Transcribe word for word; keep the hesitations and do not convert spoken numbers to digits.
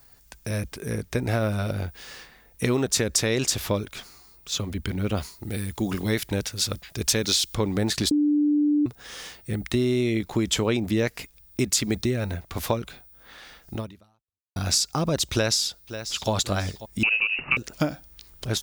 at øh, den her evne til at tale til folk, som vi benytter med Google WaveNet, altså det tættes på en menneskelig jamen det kunne i teorien virke intimiderende på folk, når de var deres arbejdsplads, skråstreg i. Ja. Altså,